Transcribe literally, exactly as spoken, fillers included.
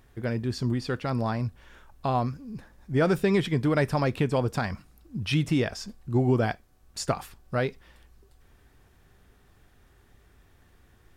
You're going to do some research online. Um, the other thing is you can do what I tell my kids all the time. G T S. Google that stuff, right?